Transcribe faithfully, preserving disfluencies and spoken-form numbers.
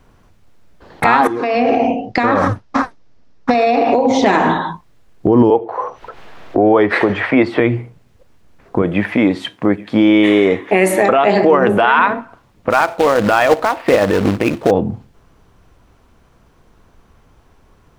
Ah, café, eu... café ah. ou chá? Ô, louco. Oi, ficou difícil, hein? Ficou difícil, porque Essa pra é acordar, pra acordar é o café, né? Não tem como.